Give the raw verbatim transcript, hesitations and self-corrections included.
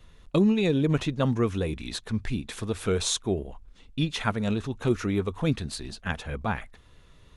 Only a limited number of ladies compete for the first score, each having a little coterie of acquaintances at her back.